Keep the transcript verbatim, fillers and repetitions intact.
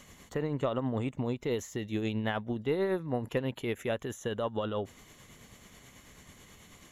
خاطر اینکه حالا محیط محیط استدیویی نبوده ممکنه کیفیت صدا بالا